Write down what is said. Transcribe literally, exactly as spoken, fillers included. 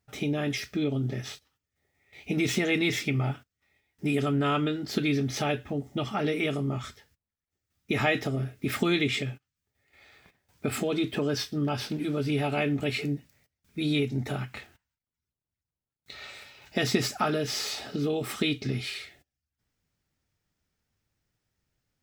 hineinspüren lässt. In die Serenissima, die ihrem Namen zu diesem Zeitpunkt noch alle Ehre macht. Die heitere, die fröhliche, bevor die Touristenmassen über sie hereinbrechen, wie jeden Tag. Es ist alles so friedlich.